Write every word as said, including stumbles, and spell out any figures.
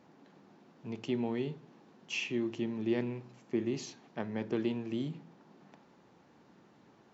Nicky Moey Chew Ghim Lian Phyllis and Madeleine Lee